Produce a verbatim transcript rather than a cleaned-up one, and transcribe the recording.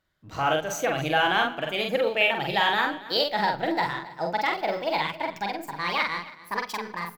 भारतस्य महिलानां प्रतिनिधिरूपेण महिलानाम् एकः वृन्दः औपचारिकरूपेण राष्ट्रध्वजं सभायाः समक्षं प्रास्थापयत्।